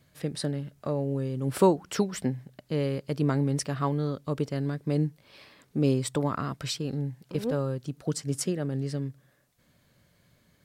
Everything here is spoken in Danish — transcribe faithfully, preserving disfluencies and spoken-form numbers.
halvfemserne, og øh, nogle få tusind øh, af de mange mennesker havnede op i Danmark, men med store ar på sjælen, mm-hmm. efter de brutaliteter, man ligesom